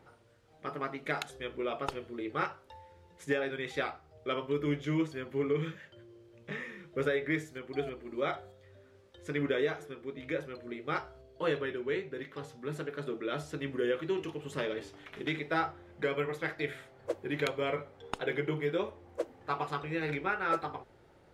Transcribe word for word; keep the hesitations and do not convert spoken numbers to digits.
Matematika sembilan puluh delapan sembilan puluh lima. Sejarah Indonesia delapan puluh tujuh sembilan puluh. Bahasa Inggris sembilan puluh sembilan puluh dua. Seni budaya sembilan puluh tiga sembilan puluh lima. Oh ya, by the way, dari kelas sebelas sampai kelas dua belas seni budaya itu cukup susah ya guys. Jadi kita gambar perspektif. Jadi gambar ada gedung gitu, tampak sampingnya kayak gimana, tampak